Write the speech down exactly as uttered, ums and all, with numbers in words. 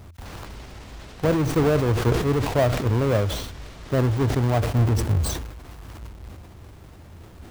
What is the weather for eight o'clock in Laos, that is within walking distance?